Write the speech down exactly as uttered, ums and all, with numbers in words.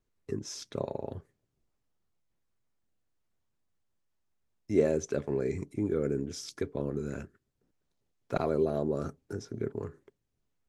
Install. Yeah, it's definitely, you can go ahead and just skip on to that. Dalai Lama is a good one.